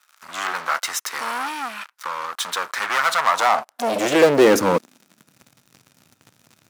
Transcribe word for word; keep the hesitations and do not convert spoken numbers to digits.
뉴질랜드 아티스트예요. 네. 그래서 진짜 데뷔하자마자 네. 뉴질랜드에서